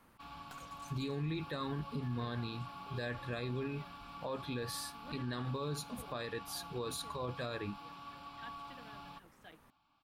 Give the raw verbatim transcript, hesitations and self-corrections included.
The only town in Mani that rivaled Autlus in numbers of pirates was Koutari.